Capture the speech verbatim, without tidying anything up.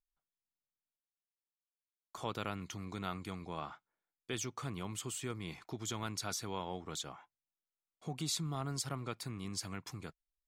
커다란 둥근 안경과 뾰족한 염소 수염이 구부정한 자세와 어우러져 호기심 많은 사람 같은 인상을 풍겼다.